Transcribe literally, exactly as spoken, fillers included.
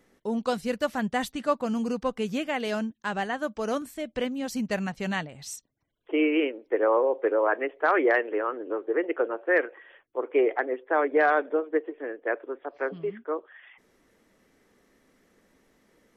Un concierto fantástico con un grupo que llega a León avalado por once premios internacionales. Sí, pero, pero han estado ya en León, los deben de conocer, porque han estado ya dos veces en el Teatro de San Francisco. Uh-huh.